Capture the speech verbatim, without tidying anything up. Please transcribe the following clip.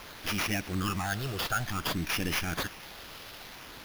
Když jako normální Mustang ročník šedesát.